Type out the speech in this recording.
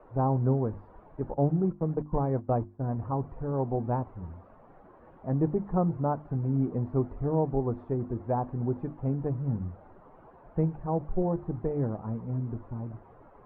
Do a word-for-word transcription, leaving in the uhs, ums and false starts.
Thou knowest, if only from the cry of thy Son, how terrible that is. And if it comes not to me in so terrible a shape as that in which it came to him, think how poor to bear I am beside